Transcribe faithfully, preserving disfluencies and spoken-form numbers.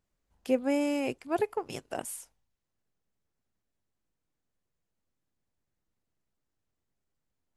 ¿Qué me, qué me recomiendas?